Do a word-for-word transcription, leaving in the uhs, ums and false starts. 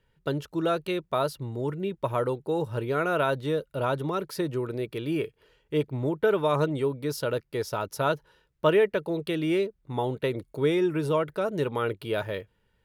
पंचकुला के पास मोरनी पहाड़ों को हरियाणा राज्य राजमार्ग से जोड़ने के लिए एक मोटर वाहन योग्य सड़क के साथ साथ पर्यटकों के लिए माउंटेन क्वेल रिसॉर्ट का निर्माण किया है।